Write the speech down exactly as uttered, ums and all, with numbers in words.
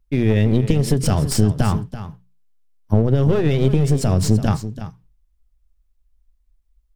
会员一定是早知道，我的会员一定是早知道。